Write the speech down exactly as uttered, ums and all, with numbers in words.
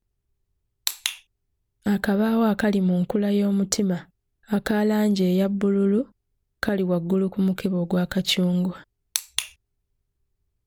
Akabaawo akali mu nkula y'omutima aka langi eya bbululu kali waggulu ku mukebe ogwa kacungwa.